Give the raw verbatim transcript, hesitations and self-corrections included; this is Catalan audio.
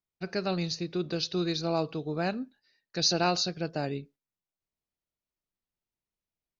de l'Institut d'Estudis de l'Autogovern, que serà el secretari.